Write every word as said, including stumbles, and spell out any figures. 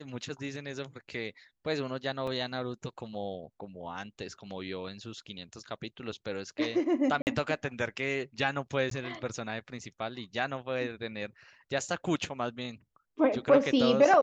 Muchos dicen eso porque pues uno ya no ve a Naruto como, como antes, como vio en sus quinientos capítulos, pero es que también toca entender que ya no puede ser el personaje principal y ya no puede tener, ya está Cucho más bien. Pues, Yo creo pues que sí, todos, pero